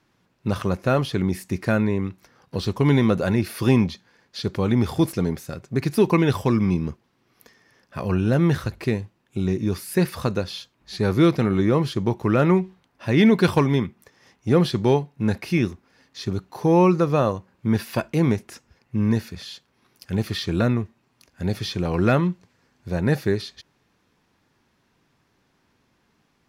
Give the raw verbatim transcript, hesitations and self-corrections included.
נחלתם של מיסטיקנים, או של כל מיני מדעני פרינג' שפועלים מחוץ לממסד. בקיצור, כל מיני חולמים. העולם מחכה ליוסף חדש, שיביא אותנו ליום שבו כולנו היינו כחולמים. יום שבו נכיר שבכל דבר מפעמת נפש. הנפש שלנו, הנפש של העולם, והנפש